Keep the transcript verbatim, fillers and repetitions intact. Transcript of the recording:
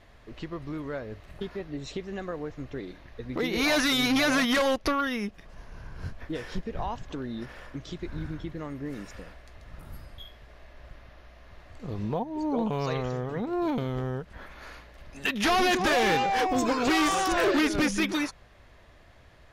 Keep her blue red. Keep it. Just keep the number away from three. If you Wait, he has a he has a yellow three. Yeah, keep it off three and keep it. You can keep it on green still. More. Jonathan, we we specifically.